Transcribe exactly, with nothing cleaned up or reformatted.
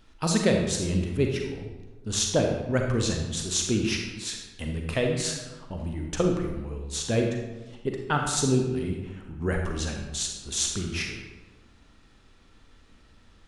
As against the individual, the state represents the species. In the case of the utopian world state, it absolutely represents the species.